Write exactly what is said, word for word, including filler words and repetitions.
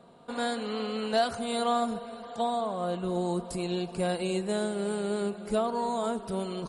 من نخرة قالوا تلك إذا كرة